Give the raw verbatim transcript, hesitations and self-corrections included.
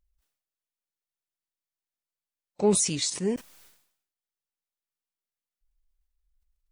consiste